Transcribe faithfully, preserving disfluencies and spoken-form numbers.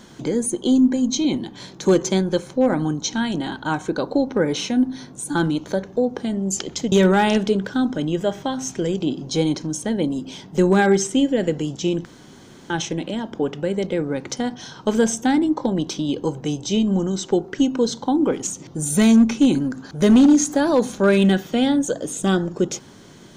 leaders in Beijing to attend the Forum on China-Africa Cooperation Summit that opens today. He arrived in company of the First Lady, Janet Museveni. They were received at the Beijing National Airport by the director of the Standing Committee of Beijing Municipal People's Congress, Zheng Qing. The Minister of Foreign Affairs, Sam Kutesa,